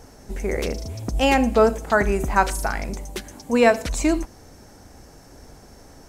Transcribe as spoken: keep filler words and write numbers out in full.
period, and both parties have signed. We have two